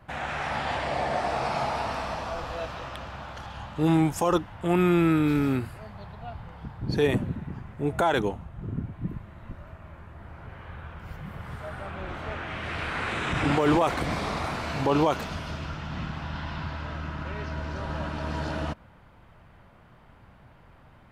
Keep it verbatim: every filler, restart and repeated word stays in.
Un for, un sí, un cargo. Un Volkswagen, un Volkswagen.